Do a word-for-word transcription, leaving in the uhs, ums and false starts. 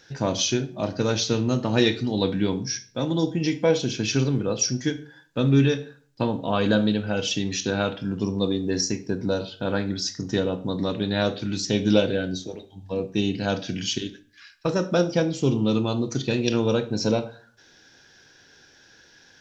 karşı arkadaşlarına daha yakın olabiliyormuş. Ben bunu okuyunca ilk başta şaşırdım biraz. Çünkü ben böyle tamam ailem benim her şeyim işte her türlü durumda beni desteklediler. Herhangi bir sıkıntı yaratmadılar. Beni her türlü sevdiler yani sorunumla değil her türlü şey. Fakat ben kendi sorunlarımı anlatırken genel olarak mesela